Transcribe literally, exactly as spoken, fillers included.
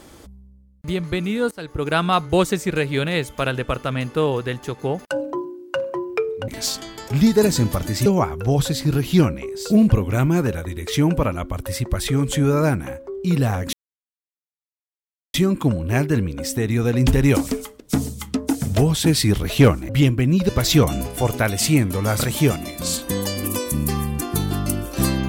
Bienvenidos al programa Voces y Regiones para el departamento del Chocó. Líderes en participación a Voces y Regiones, un programa de la Dirección para la Participación Ciudadana y la Acción Comunal del Ministerio del Interior. Voces y Regiones. Bienvenido a Pasión, fortaleciendo las regiones.